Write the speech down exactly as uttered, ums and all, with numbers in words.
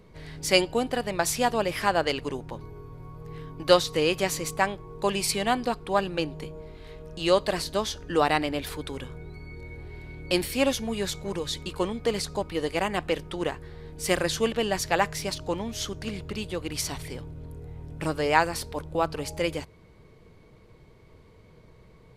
se encuentra demasiado alejada del grupo. Dos de ellas están colisionando actualmente y otras dos lo harán en el futuro. En cielos muy oscuros y con un telescopio de gran apertura se resuelven las galaxias con un sutil brillo grisáceo, rodeadas por cuatro estrellas